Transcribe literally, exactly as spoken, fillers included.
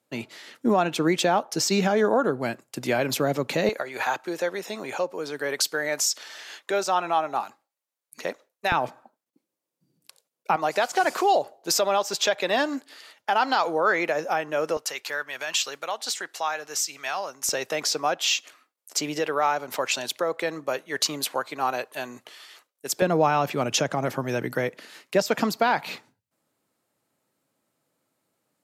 We wanted to reach out to see how your order went. Did the items arrive okay? Are you happy with everything? We hope it was a great experience. Goes on and on and on. Okay. Now, I'm like, that's kind of cool that someone else is checking in, and I'm not worried. I, I know they'll take care of me eventually, but I'll just reply to this email and say, thanks so much. The T V did arrive. Unfortunately, it's broken, but your team's working on it, and it's been a while. If you want to check on it for me, that'd be great. Guess what comes back?